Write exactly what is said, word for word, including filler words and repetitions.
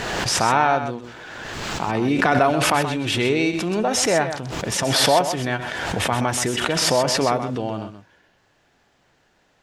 assado. Aí cada um faz de um jeito, não dá certo. São sócios, né? O farmacêutico é sócio lá do dono.